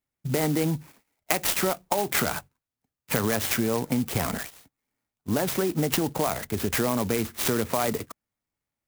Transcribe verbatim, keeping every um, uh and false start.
bending, extra-ultra terrestrial encounters. Leslie Mitchell Clark is a Toronto-based certified